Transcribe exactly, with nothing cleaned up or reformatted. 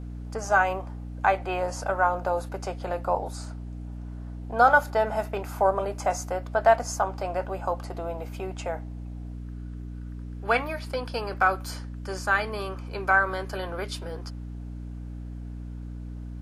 design ideas around those particular goals. None of them have been formally tested, but that is something that we hope to do in the future. When you're thinking about designing environmental enrichment,